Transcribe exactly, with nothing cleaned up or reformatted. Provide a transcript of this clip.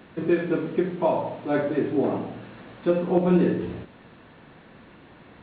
If there's a gift box like this one, just open it.